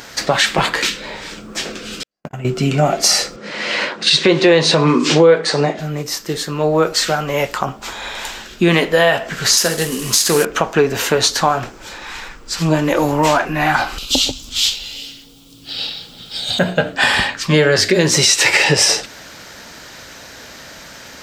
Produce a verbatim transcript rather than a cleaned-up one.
splashback L E D lights. I've just been doing some works on it. I need to do some more works around the aircon unit there because I didn't install it properly the first time. So I'm getting it all right now. It's Mira's Guernsey stickers.